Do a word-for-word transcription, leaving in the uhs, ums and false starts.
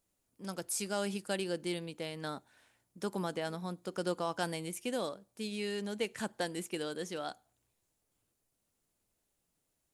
なんか違う光が出るみたいな、どこまであの本当かどうかわかんないんですけど、っていうので買ったんですけど、私は。